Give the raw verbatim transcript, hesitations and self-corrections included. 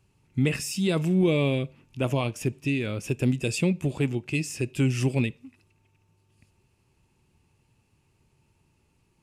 Merci à vous euh, d'avoir accepté euh, cette invitation pour évoquer cette journée.